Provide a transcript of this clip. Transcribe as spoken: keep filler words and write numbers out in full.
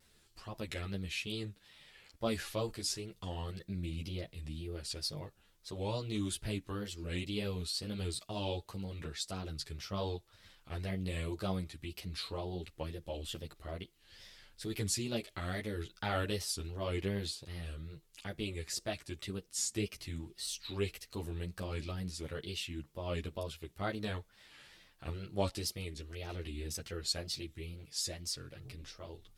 propaganda machine by focusing on media in the U S S R. So all newspapers, radios, cinemas all come under Stalin's control, and they're now going to be controlled by the Bolshevik Party. So we can see like artists, artists and writers um, are being expected to stick to strict government guidelines that are issued by the Bolshevik Party now. And what this means in reality is that they're essentially being censored and controlled.